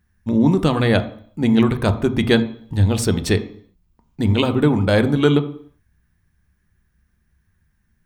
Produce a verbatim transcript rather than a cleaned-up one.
മൂന്ന് തവണയാ നിങ്ങളുടെ കത്തെത്തിക്കാൻ ഞങ്ങൾ ശ്രമിച്ചേ. നിങ്ങൾ അവിടെ ഉണ്ടായിരുന്നില്ലല്ലോ.